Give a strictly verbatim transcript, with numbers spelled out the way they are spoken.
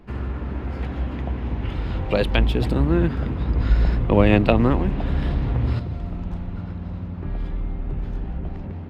Place benches down there. Away and down that way.